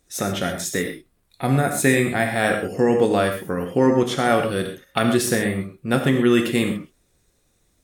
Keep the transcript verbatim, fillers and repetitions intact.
Sunshine State. I'm not saying I had a horrible life or a horrible childhood. I'm just saying nothing really came